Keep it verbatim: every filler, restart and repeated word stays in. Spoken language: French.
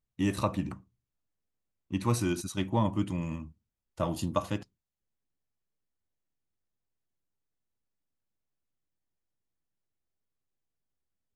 et être rapide. Et toi, ce, ce serait quoi un peu ton ta routine parfaite?